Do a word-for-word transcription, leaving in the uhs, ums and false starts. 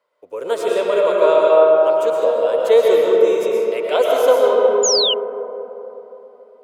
खबर नाशिल्लें मरे म्हाका आमच्या दोगांचेय जल्म दीस एकाच दिसा म्हूण.